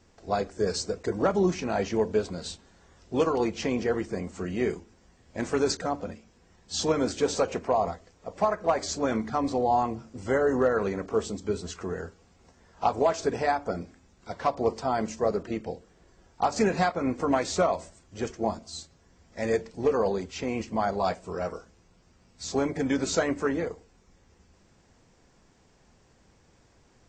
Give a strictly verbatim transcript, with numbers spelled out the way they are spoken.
like this that could revolutionize your business, literally change everything for you and for this company. Slim is just such a product. A product like Slim comes along very rarely in a person's business career. I've watched it happen a couple of times for other people. I've seen it happen for myself just once, and it literally changed my life forever. Slim can do the same for you.